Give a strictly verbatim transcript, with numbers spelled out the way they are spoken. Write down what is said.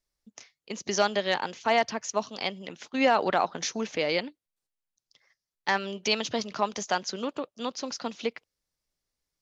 insbesondere an Feiertagswochenenden im Frühjahr oder auch in Schulferien. Ähm, dementsprechend kommt es dann zu Nut- Nutzungskonflikten